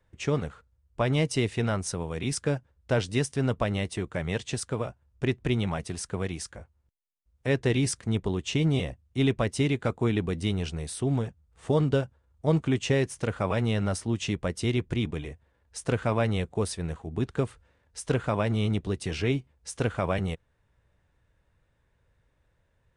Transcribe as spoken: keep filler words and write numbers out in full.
ученых, понятие финансового риска тождественно понятию коммерческого, предпринимательского риска. Это риск неполучения или потери какой-либо денежной суммы, фонда, он включает страхование на случай потери прибыли, страхование косвенных убытков, страхование неплатежей, страхование